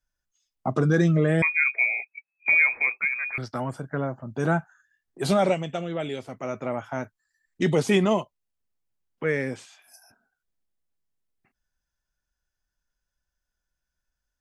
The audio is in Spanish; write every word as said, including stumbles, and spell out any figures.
aprender inglés. Estamos cerca de la frontera. Es una herramienta muy valiosa para trabajar. Y pues sí, no. Pues